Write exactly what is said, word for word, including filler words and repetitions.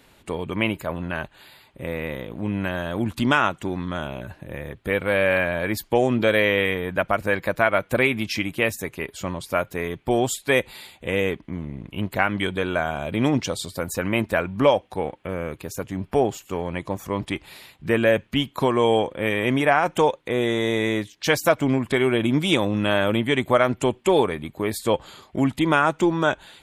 Domenica un, eh, un ultimatum eh, per eh, rispondere da parte del Qatar a tredici richieste che sono state poste eh, in cambio della rinuncia sostanzialmente al blocco eh, che è stato imposto nei confronti del piccolo eh, Emirato. E c'è stato un ulteriore rinvio, un, un rinvio di quarantotto ore di questo ultimatum